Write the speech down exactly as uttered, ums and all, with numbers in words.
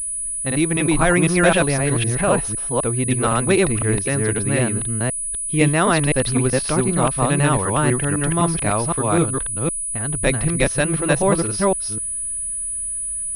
and even inquiring especially after his health, though he did not wait to hear his answer to the end. He announced that he was starting off in an hour to return to Moscow for good, and begged him to send for the horses.